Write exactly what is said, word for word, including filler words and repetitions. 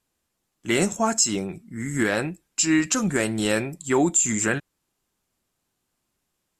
莲花井于元至正元年由举人